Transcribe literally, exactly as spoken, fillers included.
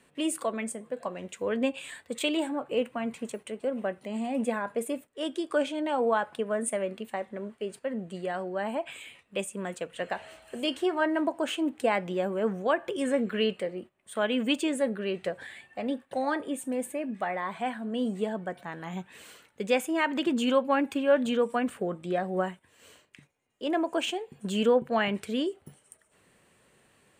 Please comment section पे comment छोड़ दें। तो चलिए हम अब एट पॉइंट थ्री चैप्टर की ओर बढ़ते हैं, जहाँ पे सिर्फ एक ही क्वेश्चन है, वो आपके one seventy five number page पर दिया हुआ है डेसिमल चैप्टर का। तो देखिए वन नंबर क्वेश्चन क्या दिया हुआ है, what is a greater sorry which is a greater, यानी कौन इसमें से बड़ा है, हमें यह बताना है। तो जैसे यहाँ पे देखिए जीरो पॉइंट थ्री और जीरो पॉइंट फोर दिया हुआ है। ये number question zero point three